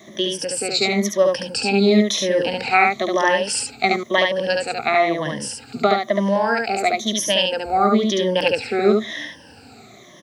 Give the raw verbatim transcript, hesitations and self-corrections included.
These decisions will continue to impact the lives and livelihoods of Iowans. But the more, as I keep saying, the more we do get through,